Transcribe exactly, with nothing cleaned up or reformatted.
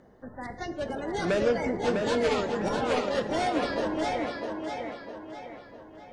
Ma non ci